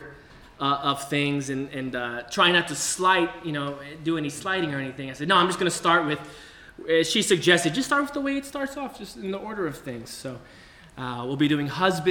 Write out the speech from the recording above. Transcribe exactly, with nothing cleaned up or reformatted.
uh, of things and, and uh, try not to slide, you know, do any sliding or anything. I said, no, I'm just going to start with, as she suggested, just start with the way it starts off, just in the order of things. So uh, we'll be doing husband.